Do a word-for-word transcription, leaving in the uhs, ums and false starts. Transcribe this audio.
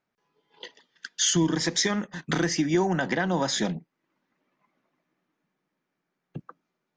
Su recepción recibió una gran ovación.